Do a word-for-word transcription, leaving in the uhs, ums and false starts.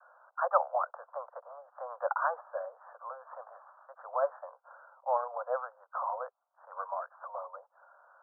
I don't want to think that anything that I say should lose him his situation, or whatever you call it, she remarked slowly.